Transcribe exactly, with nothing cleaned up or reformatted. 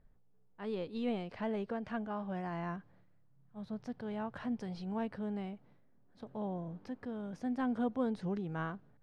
啊也医院也开了一罐烫膏回来啊。我说这个要看整形外科呢。他说哦，这个肾脏科不能处理吗？